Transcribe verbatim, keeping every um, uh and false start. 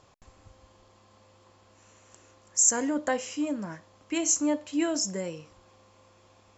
салют афина песня tuesday